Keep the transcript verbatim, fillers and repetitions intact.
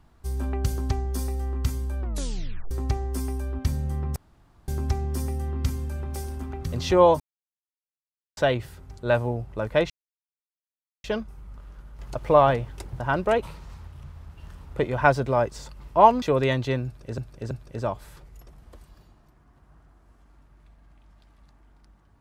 Ensure safe level location. Apply the handbrake. Put your hazard lights on. Ensure the engine is, is, is off.